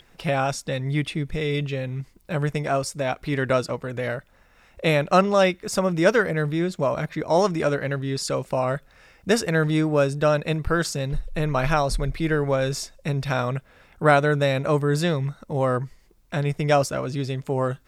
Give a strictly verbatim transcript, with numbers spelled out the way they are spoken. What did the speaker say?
cast and YouTube page and everything else that Peter does over there. And unlike some of the other interviews, well, actually all of the other interviews so far, this interview was done in person in my house when Peter was in town rather than over Zoom or anything else I was using for